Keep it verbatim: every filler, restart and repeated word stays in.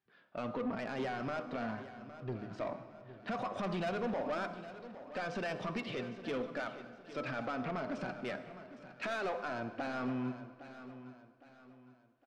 กฎหมายอาญามาตราหนึ่งหนึ่งสองถ้าความจริงแล้วเราต้องบอกว่าการแสดงความคิดเห็นเกี่ยวกับสถาบันพระมหากษัตริย์เนี่ยถ้าเราอ่านตาม